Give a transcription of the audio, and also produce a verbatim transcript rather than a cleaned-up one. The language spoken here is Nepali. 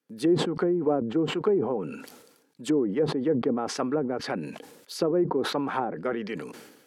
जेसुकै वा जोसुकै होन् जो यस यज्ञमा संलग्न छन् सबैको संहार गरिदिनु।